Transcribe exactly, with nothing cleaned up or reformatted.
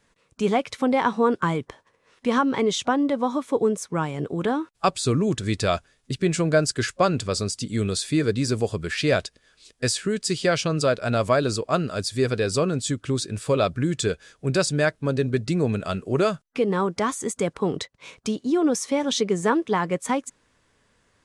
Direkt von der Ahornalp. Wir haben eine spannende Woche vor uns, Ryan, oder? Absolut, Vita. Ich bin schon ganz gespannt, was uns die Ionosphäre diese Woche beschert. Es fühlt sich ja schon seit einer Weile so an, als wäre der Sonnenzyklus in voller Blüte. Und das merkt man den Bedingungen an, oder? Genau das ist der Punkt. Die ionosphärische Gesamtlage zeigt